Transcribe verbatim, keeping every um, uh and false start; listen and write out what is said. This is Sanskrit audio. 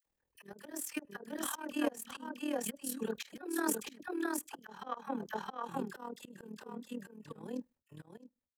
नगरस्य नगरस्य अस्ति अस्ति सुरक्षितं नास्ति नास्ति अतः अहं अतः अहं एकाकी गन्तुं न